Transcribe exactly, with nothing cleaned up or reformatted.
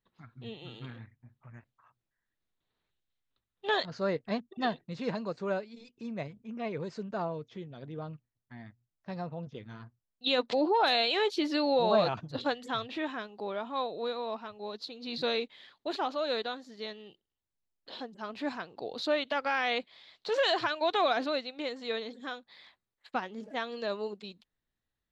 嗯嗯嗯嗯嗯，OK。那那所以，哎，那你去韩国除了医医美，应该也会顺道去哪个地方，哎，看看风景啊？也不会，因为其实我不会啊。很常去韩国，然后我有韩国亲戚，所以我小时候有一段时间很常去韩国，所以大概就是韩国对我来说已经变成是有点像返乡的目的地。